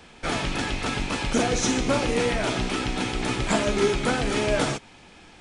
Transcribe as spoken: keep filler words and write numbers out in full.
Crash your body, have your body.